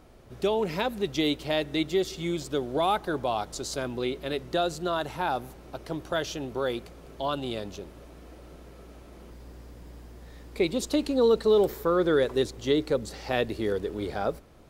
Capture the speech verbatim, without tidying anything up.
don't have the Jake head, they just use the rocker box assembly, and it does not have a compression brake on the engine. Okay, just taking a look a little further at this Jacobs head here that we have.